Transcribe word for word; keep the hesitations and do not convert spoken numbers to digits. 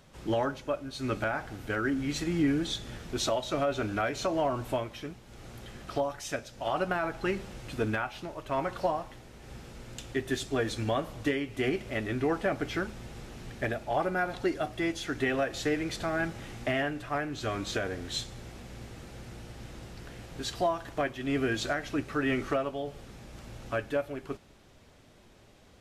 Large buttons in the back, very easy to use. This also has a nice alarm function. Clock sets automatically to the National Atomic Clock. It displays month, day, date, and indoor temperature. And it automatically updates for daylight savings time and time zone settings. This clock by Geneva is actually pretty incredible. I definitely put